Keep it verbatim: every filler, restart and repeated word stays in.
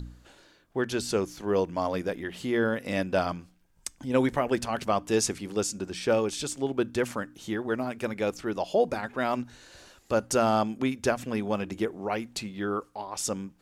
we're just so thrilled, Molly, that you're here. And, um, you know, we probably talked about this if you've listened to the show. It's just a little bit different here. We're not going to go through the whole background, but um, we definitely wanted to get right to your awesome